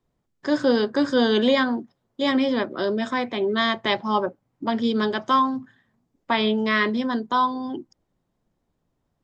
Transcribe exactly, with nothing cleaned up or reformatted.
ก็คือก็คือเลี่ยงเลี่ยงที่จะแบบเออไม่ค่อยแต่งหน้าแต่พอแบบบางทีมันก็ต้องไปงานที่มันต้อง